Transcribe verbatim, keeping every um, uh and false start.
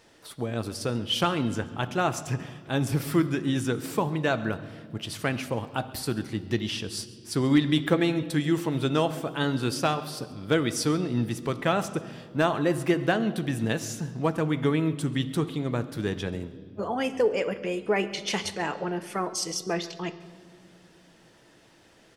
where the sun shines at last, and the food is formidable, which is French for absolutely delicious. So we will be coming to you from the north and the south very soon in this podcast. Now let's get down to business. What are we going to be talking about today, Janine? Well, I thought it would be great to chat about one of France's most iconic